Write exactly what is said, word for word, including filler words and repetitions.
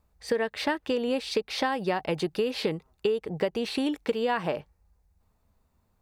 सुरक्षा के लिए शिक्षा या एजुकेशन एक गतिशील क्रिया है।